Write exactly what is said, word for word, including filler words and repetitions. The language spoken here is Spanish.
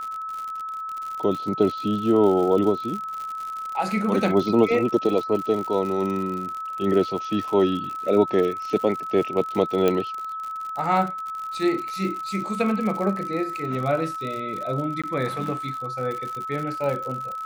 call centercillo o algo así. Ah, es que creo Porque que como eso es más también... lógico, te la suelten con un ingreso fijo y algo que sepan que te va a mantener en México. Ajá, sí, sí, sí, justamente me acuerdo que tienes que llevar este algún tipo de sueldo fijo, o sea, de que te piden un estado de cuenta.